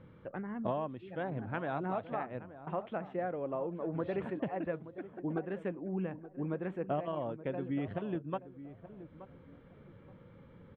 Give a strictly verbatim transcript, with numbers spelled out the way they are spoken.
طب انا هعمل اه مش فاهم، هعمل انا هطلع شاعر هطلع شاعر ولا أقول ومدارس الادب والمدرسه الاولى والمدرسه الثانيه اه كانوا بيخلوا دماغ